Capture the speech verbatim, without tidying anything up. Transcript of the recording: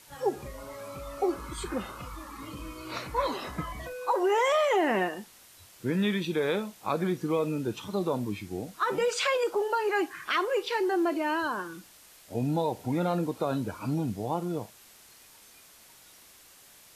어, 어, 시끄러워. 어, 아, 왜? 웬일이시래? 아들이 들어왔는데 쳐다도 안 보시고. 아, 내일 샤이니 공방이라 안무 익히 한단 말이야. 엄마가 공연하는 것도 아닌데 안무는 뭐하러요?